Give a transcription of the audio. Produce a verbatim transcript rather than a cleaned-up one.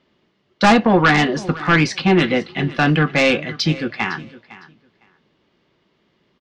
Dybul ran as the party's candidate in Thunder Bay-Atikokan.